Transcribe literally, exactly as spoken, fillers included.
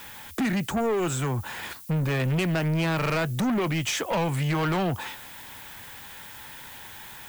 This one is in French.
spirituoso de Nemanja Radulovic au violon.